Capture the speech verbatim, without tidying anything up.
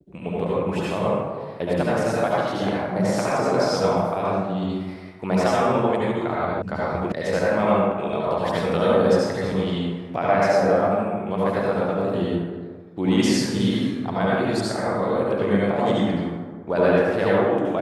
o motor combustão, é justamente essa parte de começar a aceleração, a fase de começar o movimento do carro. O carro essa era uma, uma autopista andando, essa questão de parar e acelerar não afeta tanto a bateria. Por isso que a maioria dos carros agora também vai para híbrido. O elétrico é o